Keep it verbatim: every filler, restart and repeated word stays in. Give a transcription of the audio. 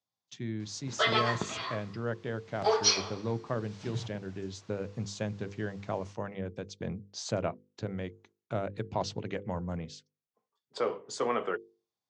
to C C S and direct air capture, the low carbon fuel standard is the incentive here in California that's been set up to make uh, it possible to get more monies. So, so one of the